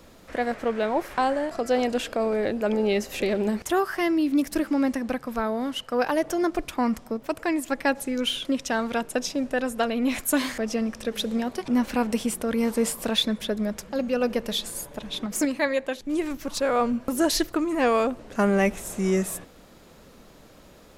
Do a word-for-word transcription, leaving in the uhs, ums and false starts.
Sprawia problemów, ale chodzenie do szkoły dla mnie nie jest przyjemne. Trochę mi w niektórych momentach brakowało szkoły, ale to na początku. Pod koniec wakacji już nie chciałam wracać i teraz dalej nie chcę. Chodzi o niektóre przedmioty. I naprawdę historia to jest straszny przedmiot, ale biologia też jest straszna. W sumie chemię też. Nie wypoczęłam. Za szybko minęło. Plan lekcji jest